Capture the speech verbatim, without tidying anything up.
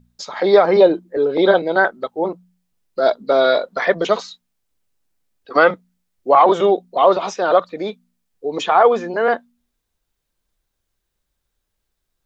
صحيه هي الغيره، ان انا بكون ب... ب... بحب شخص، تمام، وعاوزه وعاوز احسن علاقتي بيه، ومش عاوز ان انا